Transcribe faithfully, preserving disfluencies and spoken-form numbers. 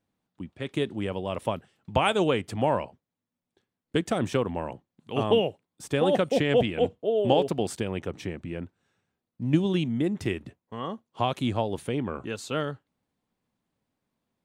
We pick it. We have a lot of fun. By the way, tomorrow, big time show tomorrow. Oh, um, Stanley oh, Cup champion, oh, oh, oh. multiple Stanley Cup champion, newly minted huh? Hockey Hall of Famer. Yes, sir.